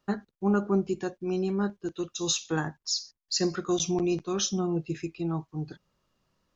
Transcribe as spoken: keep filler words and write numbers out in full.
una quantitat mínima de tots els plats, sempre que els monitors no notifiquin el contrari.